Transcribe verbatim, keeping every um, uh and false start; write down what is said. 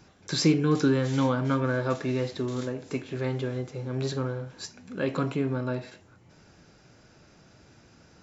to say no to them. No, I'm not gonna help you guys to like take revenge or anything. I'm just gonna like continue with my life.